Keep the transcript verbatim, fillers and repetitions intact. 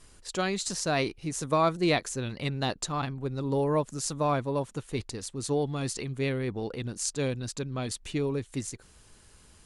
Strange to say, he survived the accident in that time when the law of the survival of the fittest was almost invariable in its sternest and most purely physical.